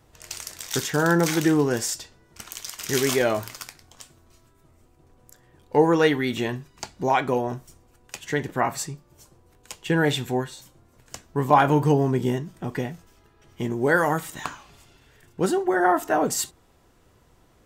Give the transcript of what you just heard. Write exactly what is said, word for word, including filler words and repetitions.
Return of the Duelist. Here we go. Overlay Regen. Block Golem. Strength of Prophecy. Generation Force. Revival Golem again. Okay. And Where Art Thou? Wasn't Where Art Thou exp